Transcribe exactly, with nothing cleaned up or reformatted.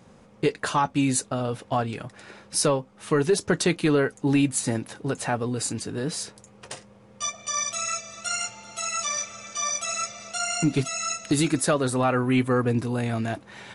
it copies of audio. So for this particular lead synth, let's have a listen to this. As you can tell, there's a lot of reverb and delay on that.